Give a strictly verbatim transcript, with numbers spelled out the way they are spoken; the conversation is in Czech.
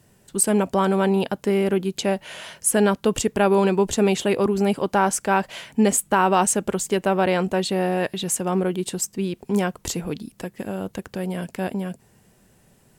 způsobem naplánovaný a ty rodiče se na to připravují nebo přemýšlejí o různých otázkách. Nestává se prostě ta varianta, že, že se vám rodičovství nějak přihodí. Tak, tak to je nějaká, nějak